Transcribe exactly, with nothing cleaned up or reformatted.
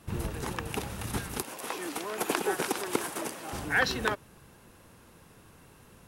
Actually not.